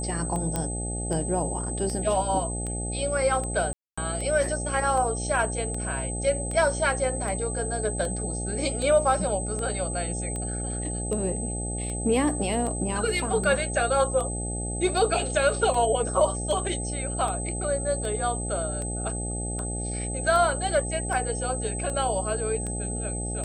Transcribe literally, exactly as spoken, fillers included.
加工的的肉啊？就是有，因为要等啊，因为就是它要下煎台，煎要下煎台就跟那个等吐司，你你有没有发现我不是很有耐心？对，你要你要你要，可是你不管你讲到说，你不管讲什么，我都说一句话，因为那个要等啊。你知道那个煎台的小姐看到我，她就会一直很想笑。